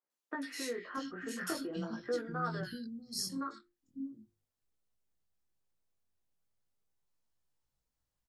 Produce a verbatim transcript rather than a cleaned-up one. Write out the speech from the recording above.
但是它不是特别辣，就是辣的辣。